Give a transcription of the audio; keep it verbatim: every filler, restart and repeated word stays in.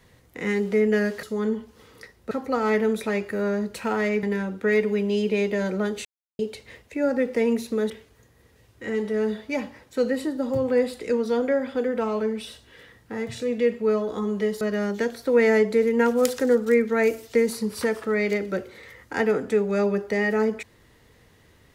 And then the uh, one, a couple of items like a Tide and a bread we needed, a lunch meat, a few other things must. And uh, yeah, so this is the whole list. It was under a hundred dollars. I actually did well on this, but uh, that's the way I did it. And I was gonna rewrite this and separate it, but I don't do well with that. I